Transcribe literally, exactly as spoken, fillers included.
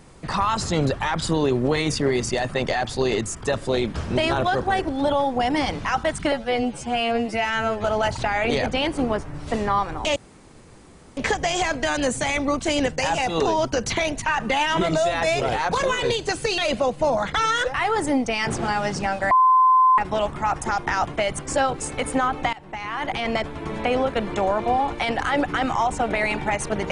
Costumes, absolutely way too racy. I think absolutely, it's definitely They not look like Little Women. Outfits could have been tamed down, a little less gyrating. Yeah. The dancing was phenomenal. And could they have done the same routine if they absolutely. had pulled the tank top down exactly. a little bit? Right. What do I need to see Avo for, huh? I was in dance when I was younger. I have little crop top outfits, so it's not that bad, and that they look adorable. And I'm I'm also very impressed with the